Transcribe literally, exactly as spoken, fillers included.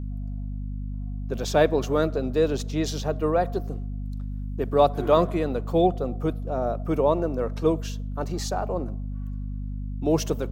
The disciples went and did as Jesus had directed them. They brought the donkey and the colt and put, uh, put on them their cloaks, and he sat on them. Most of the